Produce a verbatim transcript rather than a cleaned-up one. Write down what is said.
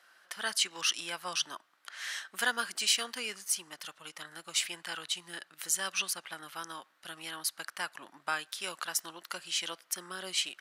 Racibórz i Jaworzno. W ramach dziesiątej edycji Metropolitalnego Święta Rodziny w Zabrzu zaplanowano premierę spektaklu Bajki o krasnoludkach i sierotce Marysi